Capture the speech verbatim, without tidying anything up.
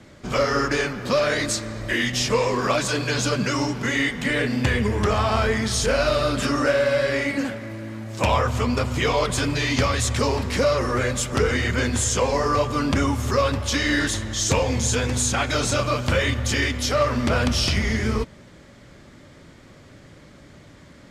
Verdant plains, each horizon is a new beginning. Rise, Eldraine. Far from the fjords and the ice-cold currents, ravens soar over new frontiers. Songs and sagas of a fate determined shield.